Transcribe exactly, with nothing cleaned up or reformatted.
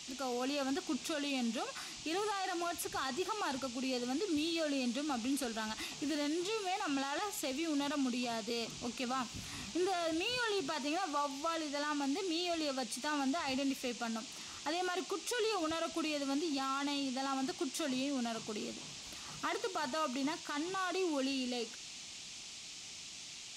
இருக்க ஒளியை வந்து குற்றொளி என்றும், இருபதாயிரம் ஹெர்ட்ஸுக்கு அதிகமாக இருக்கக்கூடியது வந்து மீயொலி என்றும் அப்படின்னு சொல்கிறாங்க. இது ரெண்டுமே நம்மளால் செவி உணர முடியாது. ஓகேவா? இந்த மீயொலி பார்த்திங்கன்னா வௌவால் இதெல்லாம் வந்து மீயொலியை வச்சு தான் வந்து ஐடென்டிஃபை பண்ணும். அதே மாதிரி குற்றொலியை உணரக்கூடியது வந்து யானை இதெல்லாம் வந்து குற்றொலியை உணரக்கூடியது. அடுத்து பார்த்தோம் அப்படின்னா கண்ணாடி ஒளி இழை.